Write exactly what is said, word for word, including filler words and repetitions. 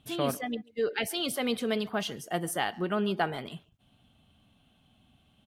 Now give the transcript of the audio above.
I think, you sent me too, I think you sent me too many questions at the set. We don't need that many.